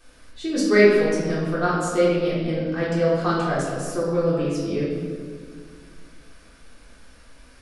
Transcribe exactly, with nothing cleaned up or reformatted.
She was grateful to him for not stating it in ideal contrast with Sir Willoughby's view.